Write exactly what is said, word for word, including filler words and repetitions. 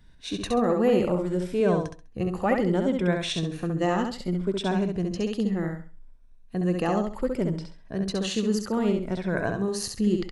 She tore away over the field, in quite another direction from that in which I had been taking her, and the gallop quickened until she was going at her utmost speed.